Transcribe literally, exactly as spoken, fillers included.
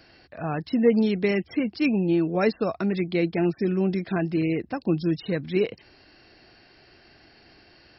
今年你被最近年外所阿美国央视龙的看的大工作切不。